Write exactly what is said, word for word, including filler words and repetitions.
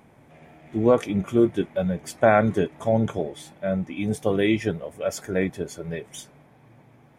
The work included an expanded concourse and the installation of escalators and lifts.